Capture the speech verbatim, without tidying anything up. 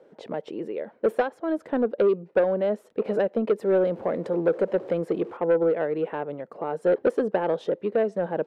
much, much easier. This last one is kind of a bonus because I think it's really important to look at the things that you probably already have in your closet. This is Battleship. You guys know how to